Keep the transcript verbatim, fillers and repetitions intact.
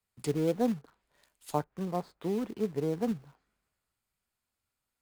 Dreven. Farten var stor i dreven.